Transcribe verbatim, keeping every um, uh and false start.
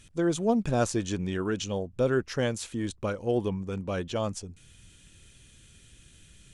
There is one passage in the original better transfused by Oldham than by Johnson.